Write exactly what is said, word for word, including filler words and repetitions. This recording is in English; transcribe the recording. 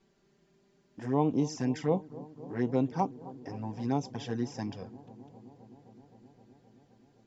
Jurong East Central, Raeburn Park and Novena Specialist Centre.